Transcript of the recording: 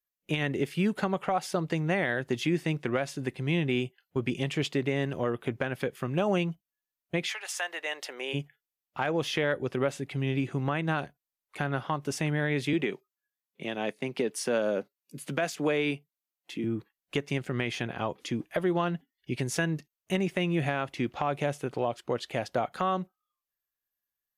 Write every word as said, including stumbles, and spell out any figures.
And if you come across something there that you think the rest of the community would be interested in or could benefit from knowing, make sure to send it in to me. I will share it with the rest of the community who might not kind of haunt the same areas you do. And I think it's uh, it's the best way to get the information out to everyone. You can send anything you have to podcast at the lock sports cast dot com.